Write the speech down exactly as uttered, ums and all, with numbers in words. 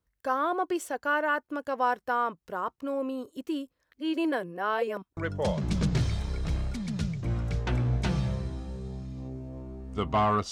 कामपि सकारात्मकवार्तां प्राप्नोमि इति ईडिन नायम्। The bar